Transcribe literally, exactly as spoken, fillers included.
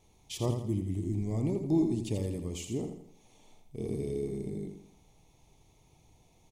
Şark Bülbülü ünvanı bu hikayeyle başlıyor. Ee,